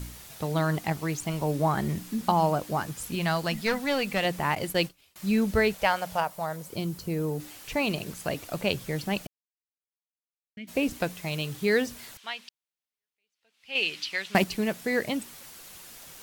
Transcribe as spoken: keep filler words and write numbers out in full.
to learn every single one mm-hmm. all at once. You know, like you're really good at that. Is like you break down the platforms into trainings. Like, okay, here's my Facebook training. Here's my Facebook page. Here's my tune up for your Instagram.